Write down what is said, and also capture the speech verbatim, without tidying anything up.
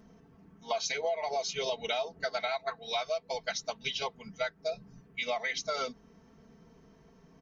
La seua relació laboral quedarà regulada pel que establix el contracte i la resta de